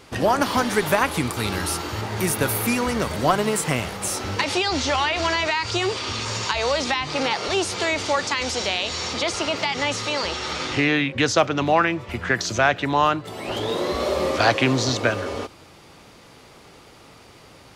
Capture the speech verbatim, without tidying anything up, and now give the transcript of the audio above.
one hundred vacuum cleaners is the feeling of one in his hands. I feel joy when I vacuum. I always vacuum at least three or four times a day just to get that nice feeling. He gets up in the morning, he cricks the vacuum on, vacuums his bedroom.